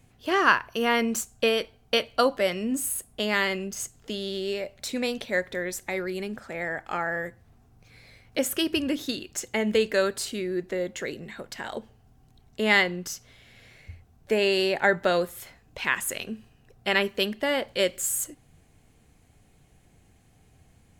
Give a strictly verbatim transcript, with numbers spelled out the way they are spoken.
Yeah, and it it opens, and the two main characters, Irene and Claire, are escaping the heat, and they go to the Drayton Hotel. And they are both passing. And I think that it's